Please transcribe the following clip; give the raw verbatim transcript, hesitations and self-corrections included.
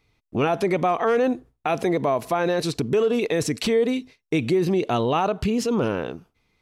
When I think about earning, I think about financial stability and security. It gives me a lot of peace of mind.